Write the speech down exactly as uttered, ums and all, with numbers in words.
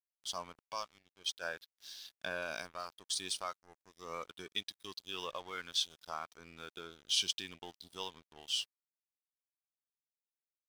samen met de partneruniversiteit. Uh, en waar het ook steeds vaker over uh, de interculturele awareness gaat en uh, de Sustainable Development Goals.